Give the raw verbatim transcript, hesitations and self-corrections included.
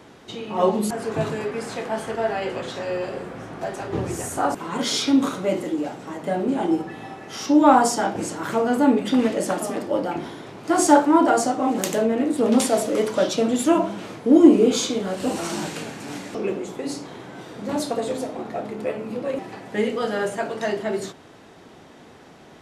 საზოგადოების შეფასება რა იყო დაწარმოებიდან? არ შემხვედრია ადამიანი შუა ასაკის ახალგაზრდა მით უმეტეს არც მეტყოდა და საკმაოდ ასაკოვანი ადამიანების რომელსაც ეთქვა ჩემთვის რომ უი ეში რატო აღაკეთებისთვის და სხვადასხვა საკმაოდ კარგი ტრენინგი და მე იყო საკუთარი თავის